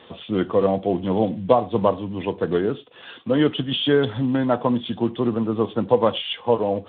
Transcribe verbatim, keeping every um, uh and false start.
z Koreą Południową. Bardzo, bardzo dużo tego jest. No i oczywiście my na Komisji Kultury będę zastępować chorą